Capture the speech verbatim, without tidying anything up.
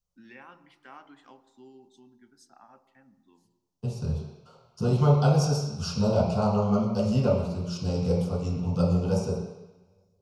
lerne mich dadurch auch so, so eine gewisse Art kennen. So. Richtig. So, ich meine, alles ist schneller, klar, ne? Man, jeder möchte schnell Geld verdienen und dann den Rest